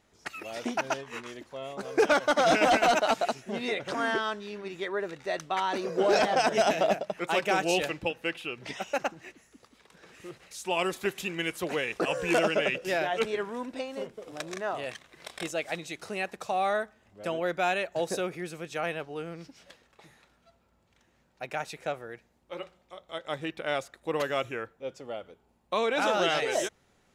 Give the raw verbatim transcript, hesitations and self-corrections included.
Last minute, you need a clown. You need a clown. You need to get rid of a dead body. Whatever. It's like the wolf in Pulp Fiction. Slaughter's fifteen minutes away. I'll be there in eight. Yeah. You guys need a room painted? Let me know. Yeah. He's like, I need you to clean out the car. Right. Don't worry about it. Also, here's a vagina balloon. I got you covered. I, don't, I, I hate to ask. What do I got here? That's a rabbit. Oh, it is oh, a rabbit. Nice.